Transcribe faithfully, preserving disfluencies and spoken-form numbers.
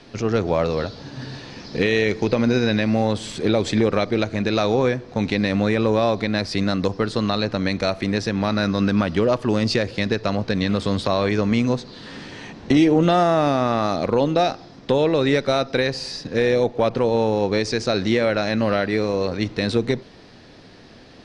nuestro resguardo, ¿verdad? Eh, justamente tenemos el auxilio rápido de la gente de la O E, con quienes hemos dialogado, quienes asignan dos personales también cada fin de semana, en donde mayor afluencia de gente estamos teniendo son sábados y domingos. Y una ronda todos los días, cada tres eh, o cuatro veces al día, ¿verdad? En horario distenso, que